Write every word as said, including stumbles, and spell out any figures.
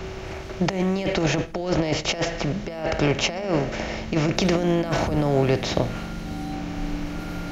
Да нет, уже поздно, я сейчас тебя отключаю и выкидываю нахуй на улицу.